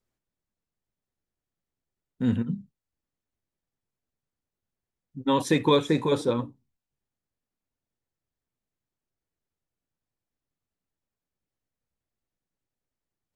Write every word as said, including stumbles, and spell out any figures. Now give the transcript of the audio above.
Mhm. Non, c'est quoi, c'est quoi ça?